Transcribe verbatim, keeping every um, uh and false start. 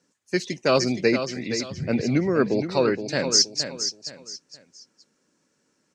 fifty thousand date trees, and innumerable colored tents.